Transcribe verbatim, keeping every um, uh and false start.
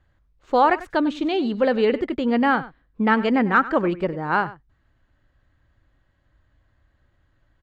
Forex கமிஷனே இவ்வளவு எடுத்துக்கிட்டீங்கன்னா நாங்க என்ன நாக்க வழிக்கிறதா?